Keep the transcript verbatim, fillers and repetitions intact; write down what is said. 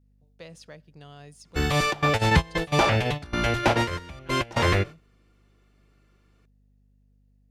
best recognised.